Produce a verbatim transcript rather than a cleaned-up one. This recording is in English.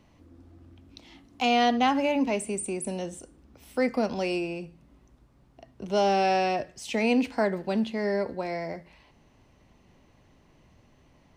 And navigating Pisces season is frequently the strange part of winter where